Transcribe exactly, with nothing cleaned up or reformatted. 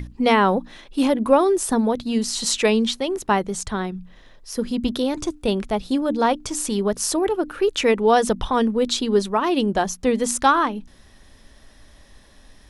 Now, he had grown somewhat used to strange things by this time, so he began to think that he would like to see what sort of a creature it was upon which he was riding thus through the sky.